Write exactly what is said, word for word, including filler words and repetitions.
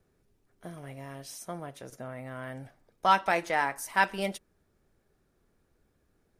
Oh my gosh, so much is going on. Blocked by Jax. Happy intro.